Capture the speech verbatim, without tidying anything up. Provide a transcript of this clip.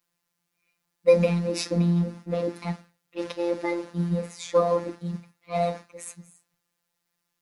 The Danish name when applicable is shown in parentheses.